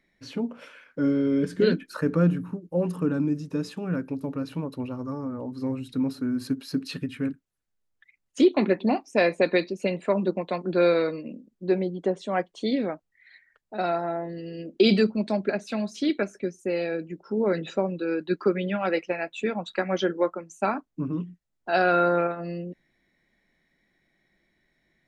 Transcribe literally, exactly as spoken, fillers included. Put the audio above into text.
Question. Euh, est-ce que là, Mhm. tu serais pas du coup entre la méditation et la contemplation dans ton jardin euh, en faisant justement ce, ce- ce petit rituel? Si, complètement. Ça, ça peut être, c'est une forme de, contem- de, de méditation active euh, et de contemplation aussi, parce que c'est euh, du coup une forme de, de communion avec la nature. En tout cas, moi, je le vois comme ça. Mhm. Euh,